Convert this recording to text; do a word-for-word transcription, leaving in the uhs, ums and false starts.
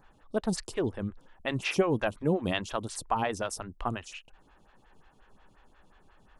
Let us kill him, and show that no man shall despise us unpunished."